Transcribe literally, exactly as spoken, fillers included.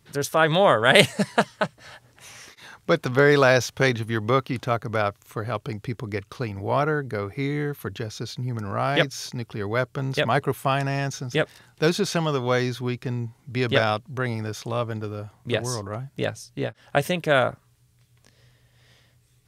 there's five more, right? But the very last page of your book, you talk about for helping people get clean water, go here, for justice and human rights, yep. nuclear weapons, yep. microfinance. And yep. Those are some of the ways we can be about yep. bringing this love into the, the yes. world, right? Yes, yeah. I think uh,